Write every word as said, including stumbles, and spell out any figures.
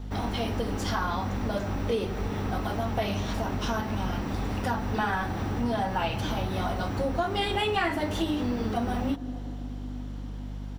โอเคตื่นเช้ารถติดแล้วก็ต้องไปสัมภาษณ์งานกลับมาเหงื่อไหลไทยย้อยแล้วกูก็ไม่ได้งานสักทีประมาณนี้